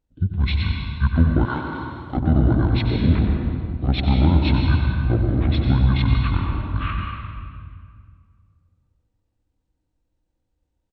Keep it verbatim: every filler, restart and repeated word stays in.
Гибкость и тупость, которым они расположены, раскрывается вид на множество незамечаемых вещей.